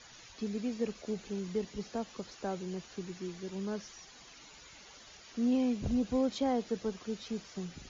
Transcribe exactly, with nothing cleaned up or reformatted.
Телевизор куплен, Сберприставка вставлена в телевизор. У нас не, не получается подключиться.